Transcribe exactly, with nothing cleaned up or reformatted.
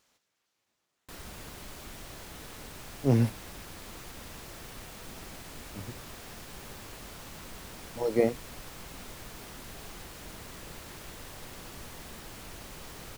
Ujú. Ujú. Muy bien.